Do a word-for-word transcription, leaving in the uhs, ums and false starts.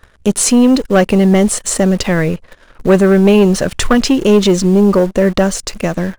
It seemed like an immense cemetery, where the remains of twenty ages mingled their dust together.